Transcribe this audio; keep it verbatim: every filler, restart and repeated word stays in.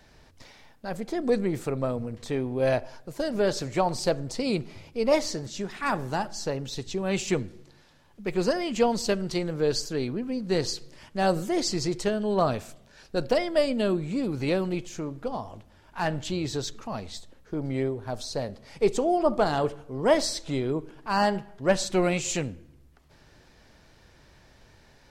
Now, if you turn with me for a moment to uh, the third verse of John seventeen, in essence, you have that same situation. Because then in John seventeen and verse three, we read this: "Now this is eternal life, that they may know you, the only true God, and Jesus Christ, whom you have sent." It's all about rescue and restoration.